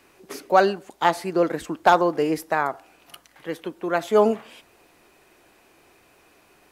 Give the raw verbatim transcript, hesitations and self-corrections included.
¿Cuál ha sido el resultado de esta reestructuración?